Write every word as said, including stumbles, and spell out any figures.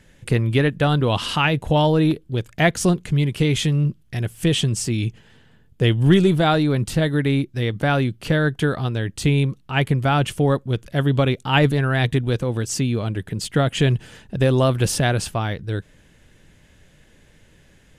can get it done to a high quality with excellent communication and efficiency. They really value integrity. They value character on their team. I can vouch for it with everybody I've interacted with over at C U Under Construction. They love to satisfy their